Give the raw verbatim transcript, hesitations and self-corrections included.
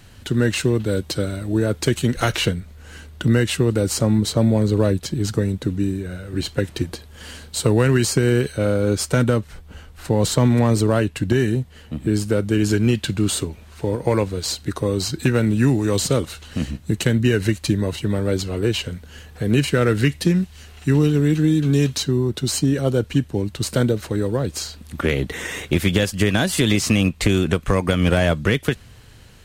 to make sure that uh, we are taking action to make sure that some someone's right is going to be uh, respected. So when we say uh, stand up for someone's right today, mm-hmm. is that there is a need to do so for all of us, because even you yourself, mm-hmm. you can be a victim of human rights violation. And if you are a victim, you will really need to, to see other people to stand up for your rights. Great. If you just join us, you're listening to the program Miraya Breakfast.